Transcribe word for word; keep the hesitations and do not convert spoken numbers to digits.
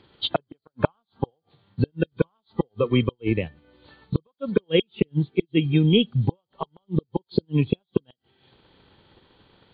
a different gospel than the gospel that we believe in. The book of Galatians is a unique book among the books in the New Testament